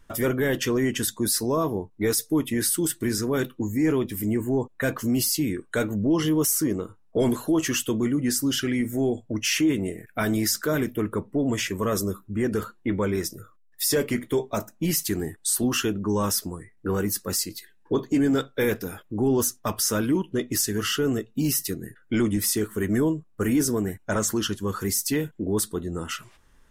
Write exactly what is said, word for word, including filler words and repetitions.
Отвергая человеческую славу, Господь Иисус призывает уверовать в Него как в Мессию, как в Божьего Сына. Он хочет, чтобы люди слышали Его учение, а не искали только помощи в разных бедах и болезнях. «Всякий, кто от истины, слушает глас мой», — говорит Спаситель. Вот именно это, голос абсолютной и совершенной истины, люди всех времен призваны расслышать во Христе Господе нашим.